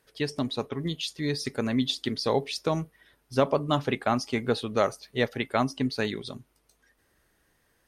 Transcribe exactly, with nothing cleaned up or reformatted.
в тесном сотрудничестве с экономическим сообществом западноафриканских государств и Африканским союзом.